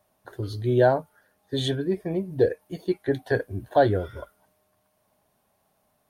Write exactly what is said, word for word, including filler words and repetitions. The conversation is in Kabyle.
Teẓgi-a tejbed-iten-id i tikkelt n tayeḍ.